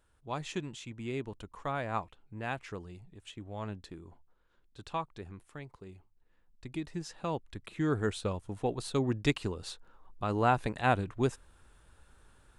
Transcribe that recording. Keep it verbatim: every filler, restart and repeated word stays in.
Why shouldn't she be able to cry out naturally if she wanted to, to talk to him frankly, to get his help to cure herself of what was so ridiculous by laughing at it with